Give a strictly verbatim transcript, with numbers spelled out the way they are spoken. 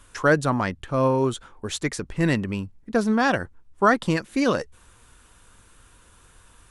treads on my toes, or sticks a pin into me, it doesn't matter, for I can't feel it.